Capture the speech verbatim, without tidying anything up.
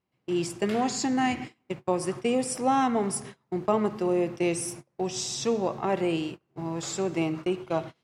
īstenošanai ir pozitīvs lēmums, un pamatojoties uz šo arī šodien tika